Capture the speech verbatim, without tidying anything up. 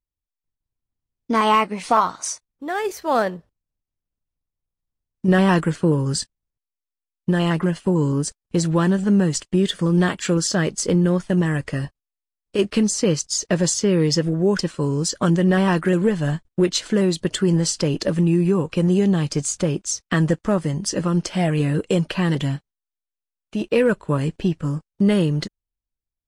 Niagara Falls. Nice one. Niagara Falls. Niagara Falls is one of the most beautiful natural sights in North America. It consists of a series of waterfalls on the Niagara River, which flows between the state of New York in the United States and the province of Ontario in Canada. The Iroquois people, named